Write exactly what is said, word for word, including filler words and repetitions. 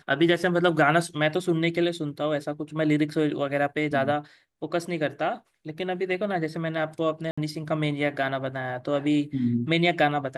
अभी जैसे मतलब गाना सु- मैं तो सुनने के लिए सुनता हूँ, ऐसा कुछ मैं लिरिक्स वगैरह पे हम्म। ज्यादा फोकस नहीं करता। लेकिन अभी देखो ना, जैसे मैंने आपको अपने हनी सिंह का मेनियक गाना बताया, तो अभी हम्म। मेनियक गाना बताया